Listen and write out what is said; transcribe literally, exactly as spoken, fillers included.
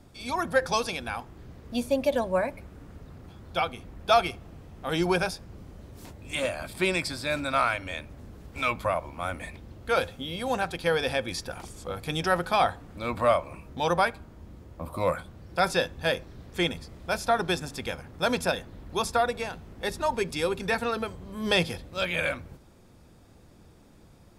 You'll regret closing it now. You think it'll work? Doggy, Doggy, are you with us? Yeah, Phoenix is in, then I'm in. No problem, I'm in. Good. You won't have to carry the heavy stuff. Uh, can you drive a car? No problem. Motorbike? Of course. That's it. Hey, Phoenix, let's start a business together. Let me tell you, we'll start again. It's no big deal. We can definitely m make it. Look at him.